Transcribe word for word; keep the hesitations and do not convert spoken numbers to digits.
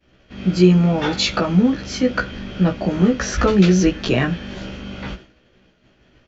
Дюймовочка мультик на кумыкском языке.